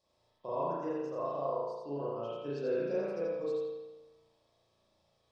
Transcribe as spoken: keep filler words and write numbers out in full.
فعمرو دياب بصراحة أسطورة. أنا شفت له زي ليه كمان في تامر حسني.